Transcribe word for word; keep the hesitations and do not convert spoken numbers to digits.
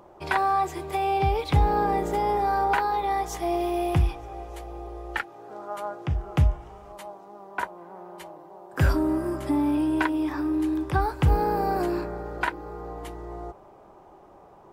राज तेरे राज आवारा से खो गए हम कहाँ।